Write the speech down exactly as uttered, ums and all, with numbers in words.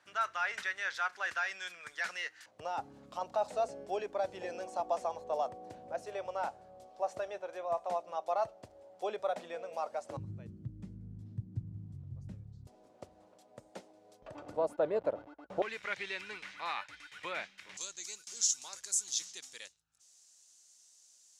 Дайын және жартылай дайын өнімнің, яғни мына қантқа ұқсас полипропиленнің сапасы анықталады. Мәселен, мына пластометр деп аталатын аппарат полипропиленнің маркасын анықтайды. Пластометр полипропиленнің А, Б, В деген үш маркасын жіктеп береді.